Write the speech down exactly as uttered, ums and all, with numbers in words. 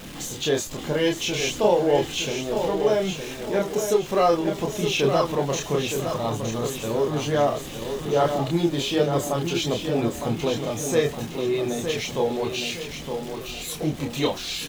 se često krećeš, to uopće nije problem, jer te se u pravilu potiče da probaš koristiti razne vrste oružja. I ako gnidiš jedno, sam ćeš napuniti kompletan set i nećeš to moći skupiti još.